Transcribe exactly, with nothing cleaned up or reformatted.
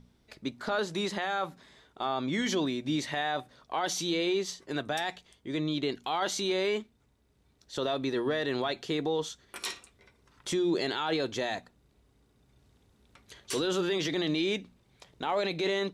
Because these have, um, usually these have R C As in the back, you're going to need an R C A, so that would be the red and white cables, to an audio jack. So those are the things you're going to need. Now we're going to get into